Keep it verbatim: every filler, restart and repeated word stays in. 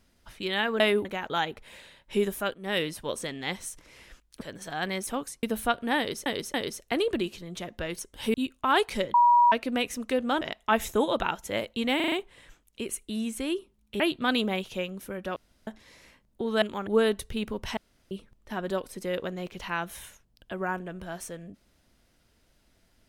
You know, we don't get like, who the fuck knows what's in this? Concern is toxic. Who the fuck knows? knows? knows? Anybody can inject Botox. Who you, I could. I could make some good money. I've thought about it, you know? It's easy. It's great money making for a doctor. Although, would people pay to have a doctor do it when they could have a random person